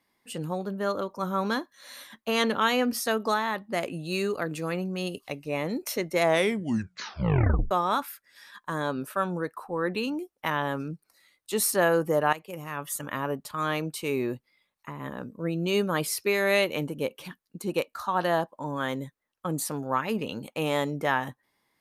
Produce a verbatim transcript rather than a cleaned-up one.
in Holdenville, Oklahoma, and I am so glad that you are joining me again today. We took off um, from recording um, just so that I could have some added time to um, renew my spirit and to get ca- to get caught up on on some writing. And uh,